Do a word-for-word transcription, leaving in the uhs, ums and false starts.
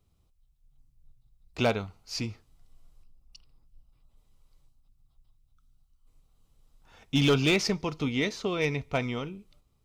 Claro, sí. ¿Y los lees en portugués o en español?